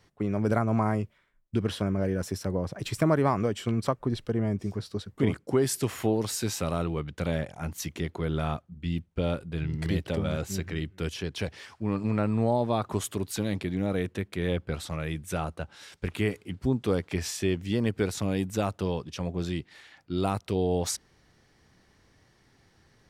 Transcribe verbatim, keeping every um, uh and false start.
quindi non vedranno mai due persone magari la stessa cosa, e ci stiamo arrivando, eh, ci sono un sacco di esperimenti in questo settore. Quindi questo forse sarà il web tre anziché quella beep del Crypto. Metaverse, mm-hmm. cripto, cioè, cioè un, una nuova costruzione anche di una rete che è personalizzata, perché il punto è che se viene personalizzato, diciamo così, lato